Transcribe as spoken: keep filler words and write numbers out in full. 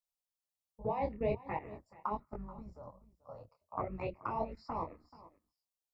White gray parrots often whistle, click, or make other sounds.